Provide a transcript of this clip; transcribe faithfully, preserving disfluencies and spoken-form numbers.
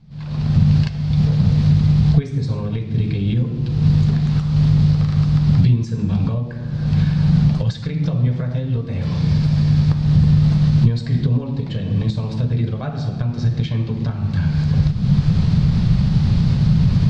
Queste sono le lettere che io, Vincent van Gogh, ho scritto a mio fratello Teo. Ne ho scritto molte, cioè ne sono state ritrovate soltanto settecentottanta.